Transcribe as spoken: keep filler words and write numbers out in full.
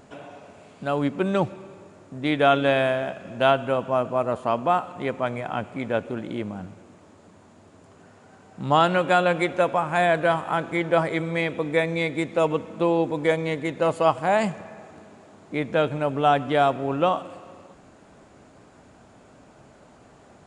Nawawi penuh di dalam dada para sahabat, dia panggil akidatul iman. Manakala kita faham dah akidah iman, pegangnya kita betul, pegangnya kita sahih, kita kena belajar pula